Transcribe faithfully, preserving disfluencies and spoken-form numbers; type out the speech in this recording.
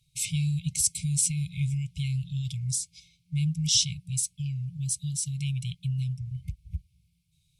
few exclusive European orders, membership with all was also limited in number.